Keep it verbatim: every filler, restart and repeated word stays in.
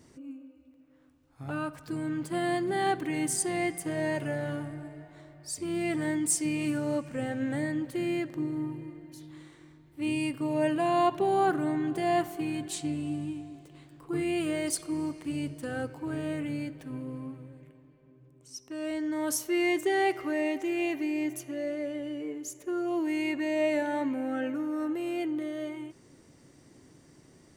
Actum tenebris etera, silentio prementibus, vigor laborum deficit, qui escupita queritur. Spe nos videque divites, tui beamor lumine.